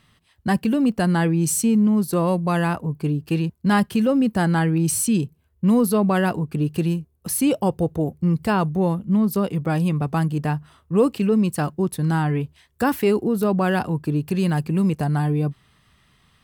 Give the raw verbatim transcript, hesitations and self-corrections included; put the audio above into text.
na kilomita narị isii n'ụzọ gbara okirikiri na kilomita narị isii n'ụzọ gbara okirikiri si ọpụpụ nke abụọ n'ụzọ Ibrahim Babangida ruo kilomita otu narị, gafee ụzọ gbara okirikiri na kilomita narị